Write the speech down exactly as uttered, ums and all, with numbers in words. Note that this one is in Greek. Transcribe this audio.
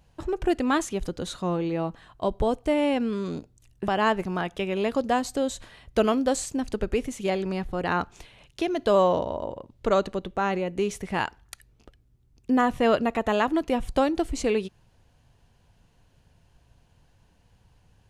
Έχουμε προετοιμάσει για αυτό το σχόλιο, οπότε, παράδειγμα, και λέγοντάς τους, τονώνοντας τους στην αυτοπεποίθηση για άλλη μια φορά και με το πρότυπο του Πάρη αντίστοιχα, να, θεω... να καταλάβουν ότι αυτό είναι το φυσιολογικό.